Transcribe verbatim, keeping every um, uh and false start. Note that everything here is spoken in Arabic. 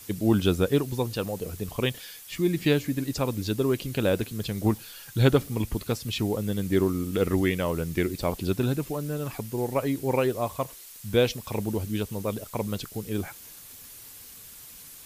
والجزائر وبزاف تاع المواضيع وحدين اخرين شويه اللي فيها شويه ديال الاثاره ديال الجدل. ولكن كالعاده كما تنقول الهدف من البودكاست ماشي هو اننا نديروا الروينه ولا نديروا اثاره الجدل، الهدف هو اننا نحضروا الراي والراي الاخر باش نقربوا لواحد وجهه نظر اللي اقرب ما تكون الى الحق.